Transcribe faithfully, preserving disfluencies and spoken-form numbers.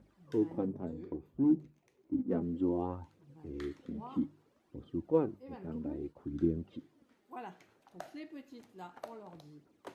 好款待护士伫炎热诶天气，图书馆会当来开冷气。Voilà, donc les petites là, on leur dit